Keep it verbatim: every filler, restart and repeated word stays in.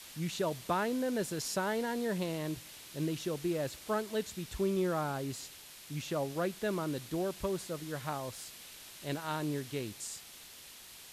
You shall bind them as a sign on your hand, and they shall be as frontlets between your eyes. You shall write them on the doorposts of your house and on your gates.